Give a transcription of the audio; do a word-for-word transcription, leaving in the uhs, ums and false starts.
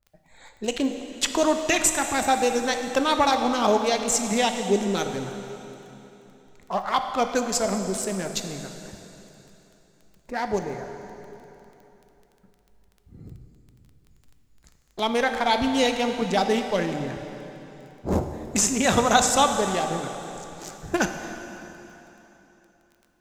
लेकिन करो टैक्स का पैसा दे देना इतना बड़ा गुनाह हो गया कि सीधे आके गोली मार देना, और आप कहते हो कि सर हम गुस्से में अच्छे नहीं करते। क्या बोलेगा? मेरा खराबी ये है कि हम कुछ ज्यादा ही पढ़ लिए, इसलिए हमारा सब दरिया में